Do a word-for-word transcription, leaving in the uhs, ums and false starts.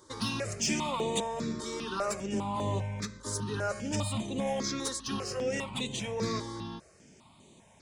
Девчонки давно спят, но сукнувшись чужое плечо.